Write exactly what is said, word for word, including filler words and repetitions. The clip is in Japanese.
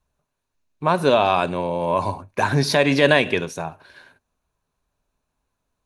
まずは、あの、断捨離じゃないけどさ、